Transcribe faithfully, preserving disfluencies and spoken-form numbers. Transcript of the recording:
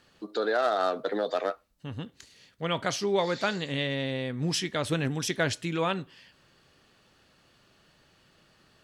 produktorea bermeotarra. Uh-huh. Bueno, kasu hauetan, e, musika, zuenez, musika estiloan,